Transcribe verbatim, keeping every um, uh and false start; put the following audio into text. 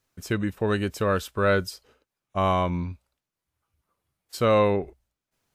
to before we get to our spreads. Um, so